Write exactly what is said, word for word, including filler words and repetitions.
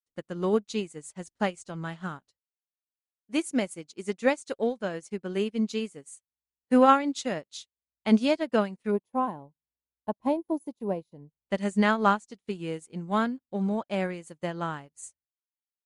that the Lord Jesus has placed on my heart. This message is addressed to all those who believe in Jesus, who are in church, and yet are going through a trial, a painful situation that has now lasted for years in one or more areas of their lives.